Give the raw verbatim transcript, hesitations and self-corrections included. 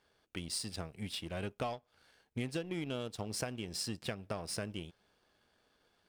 比市场预期来得高，年增率呢从 三点四 降到 三点一。